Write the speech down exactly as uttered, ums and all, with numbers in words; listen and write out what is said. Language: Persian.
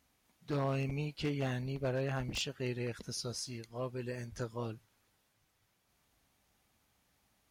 دائمی که یعنی برای همیشه غیر اختصاصی، قابل انتقال.